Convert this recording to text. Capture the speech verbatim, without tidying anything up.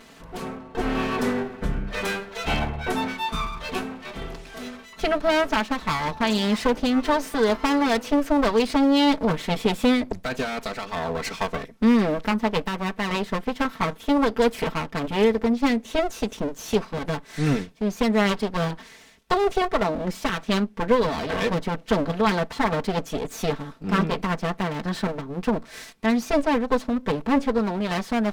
听众朋友早上好，欢迎收听周四欢乐轻松的微声音，我是谢欣。大家早上好，我是浩斐。嗯，刚才给大家带来一首非常好听的歌曲哈，感觉跟现在天气挺契合的。嗯，就是现在这个冬天不冷，夏天不热，然后就整个乱了套了这个节气哈。刚给大家带来的是芒种，但是现在如果从北半球的农历来算的